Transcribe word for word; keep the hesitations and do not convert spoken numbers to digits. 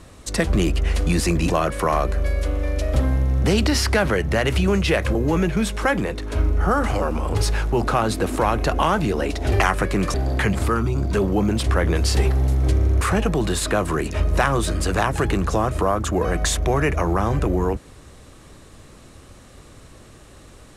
technique using the clawed frog. They discovered that if you inject a woman who's pregnant, her hormones will cause the frog to ovulate, African confirming the woman's pregnancy. Incredible discovery, thousands of African clawed frogs were exported around the world.